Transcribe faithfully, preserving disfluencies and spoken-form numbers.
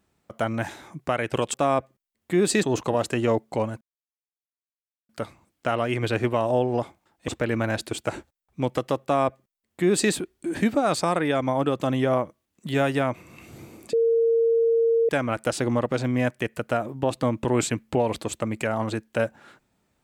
tänne Pärit rotstaa kyllä siis uskovaisten joukkoon, että täällä on ihmisen hyvä olla, jos pelimenestystä. Mutta tota, kyllä siis hyvää sarjaa mä odotan ja, ja, ja tässä kun mä rupesin miettimään tätä Boston Bruinsin puolustusta, mikä on sitten